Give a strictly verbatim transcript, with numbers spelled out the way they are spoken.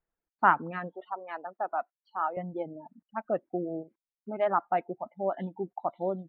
สามงานกูทำงานตั้งแต่แบบเช้ายันเย็นอะถ้าเกิดกูไม่ได้รับไปกูขอโทษอันนี้กูขอโทษจ